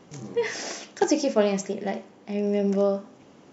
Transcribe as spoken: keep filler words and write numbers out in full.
cause we keep falling asleep like I remember